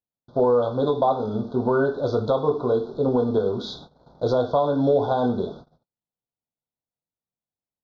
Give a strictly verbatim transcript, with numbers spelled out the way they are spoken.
for a middle button to work as a double click in Windows, as I found it more handy.